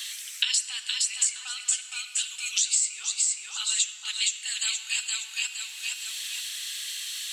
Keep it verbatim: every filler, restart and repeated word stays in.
Ha estat el principal partit de l'oposició a l'Ajuntament de Daugava.